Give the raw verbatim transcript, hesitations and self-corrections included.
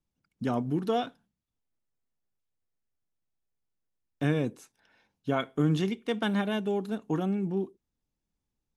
Ya burada evet. Ya öncelikle ben herhalde orada oranın bu